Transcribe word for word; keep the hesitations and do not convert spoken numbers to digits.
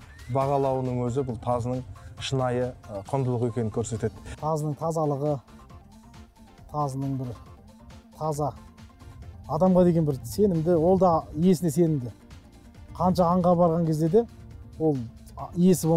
бағалауының өзі бұл тазының шынайы құндылық екенін көрсетеді. Тазының тазалығы, тазының бір таза адамға деген бір сенімді, ол да иесіне сенімді. Қанша аңға барған кезде де ол иесі